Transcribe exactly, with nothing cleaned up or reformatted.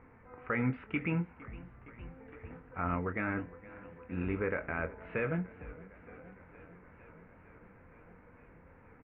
frame skipping. Uh, we're gonna leave it at seven.